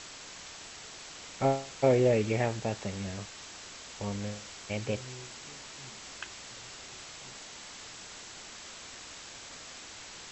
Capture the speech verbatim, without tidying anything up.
Oh, oh yeah, you have that thing now. One edit.